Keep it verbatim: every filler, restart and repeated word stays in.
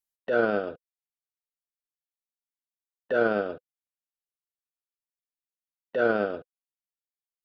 down, down, down.